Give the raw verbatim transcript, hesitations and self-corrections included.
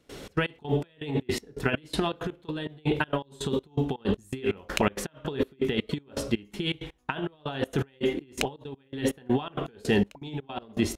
trade comparing this traditional crypto lending and also two point oh. For example, if we take U S D T, annualized rate is all the way less than one percent. Meanwhile, on this